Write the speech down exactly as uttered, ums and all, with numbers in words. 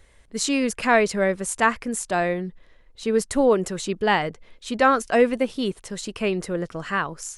The shoes carried her over stack and stone. She was torn till she bled. She danced over the heath till she came to a little house.